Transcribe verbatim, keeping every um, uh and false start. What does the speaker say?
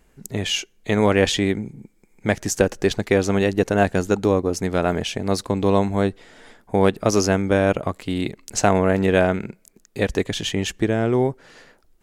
és én óriási megtiszteltetésnek érzem, hogy egyáltalán elkezdett dolgozni velem, és én azt gondolom, hogy, hogy az az ember, aki számomra ennyire értékes és inspiráló,